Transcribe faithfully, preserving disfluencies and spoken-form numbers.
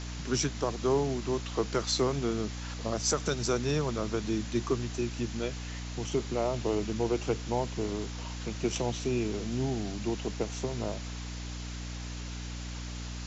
Brigitte Bardot ou d'autres personnes. À certaines années, on avait des, des comités qui venaient pour se plaindre des mauvais traitements que qu'on était censé, nous ou d'autres personnes,